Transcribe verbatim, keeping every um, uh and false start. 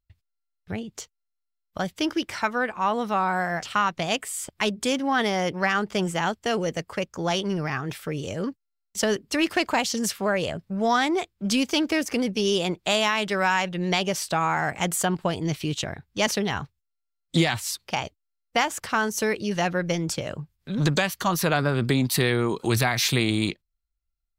Great. Well, I think we covered all of our topics. I did want to round things out, though, with a quick lightning round for you. So three quick questions for you. One, do you think there's going to be an A I-derived megastar at some point in the future? Yes or no? Yes. Okay. Best concert you've ever been to? The best concert I've ever been to was actually